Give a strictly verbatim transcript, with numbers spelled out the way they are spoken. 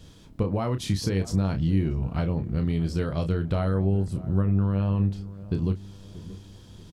But why would she say it's not you? I don't, I mean, is there other dire wolves running around that look